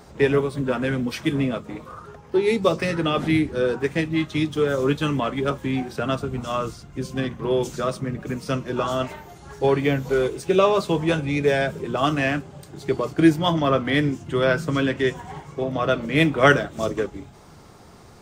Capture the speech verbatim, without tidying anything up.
Taylor को समझाने में मुश्किल नहीं आती। तो यही बातें हैं जनाब जी। देखें जी, चीज़ जो है ओरिजिनल मारिया फी, सना सफीनाज, इसने ग्रो, जासमिन, क्रिम्सन, एलान, ओरिएंट, इसके अलावा सोबिया नज़ीर है, एलान है, उसके बाद क्रिज्मा हमारा मेन जो है, समझ लें कि वो हमारा मेन गार्ड है मारिया फी।